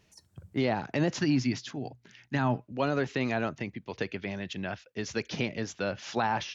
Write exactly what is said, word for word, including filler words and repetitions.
Yeah, and that's the easiest tool. Now, one other thing I don't think people take advantage enough is the can is the Flash